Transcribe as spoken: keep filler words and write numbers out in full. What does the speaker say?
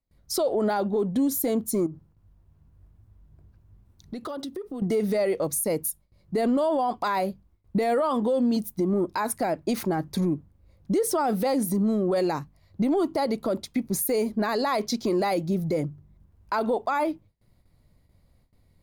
so una go do same thing. The country people dey very upset. Dem no wan kpai. Dem run go meet the moon ask am if na true. Dis one vex the moon wella. The moon tell the country people say na lie chicken lie give dem. I go kpai